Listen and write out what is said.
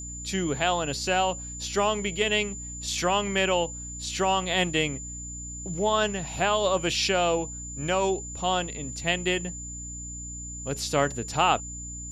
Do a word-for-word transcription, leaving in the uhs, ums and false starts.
to Hell in a Cell. Strong beginning, strong middle, strong ending. One hell of a show, no pun intended. Let's start at the top.